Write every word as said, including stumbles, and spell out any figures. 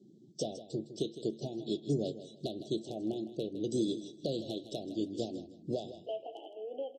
จากทุกทิศทุกทางอีกด้วยดังที่ท่านนางเปรมฤดีได้ให้การยืนยันว่าในขณะนี้เนี่ย